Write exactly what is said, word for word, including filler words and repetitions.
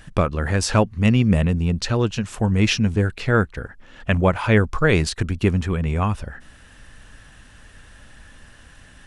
Butler has helped many men in the intelligent formation of their character, and what higher praise could be given to any author?